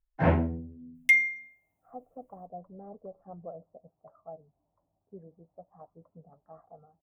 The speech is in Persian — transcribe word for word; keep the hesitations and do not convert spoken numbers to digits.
حتی بعد از مرگت هم باعث افتخاری. پیروزیت رو تبریک میگم قهرمان.